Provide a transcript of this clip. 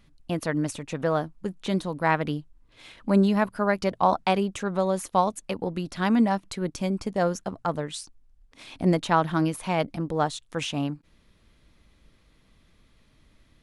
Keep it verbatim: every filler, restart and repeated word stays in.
answered Mister Travilla with gentle gravity. "When you have corrected all Eddie Travilla's faults, it will be time enough to attend to those of others." And the child hung his head and blushed for shame.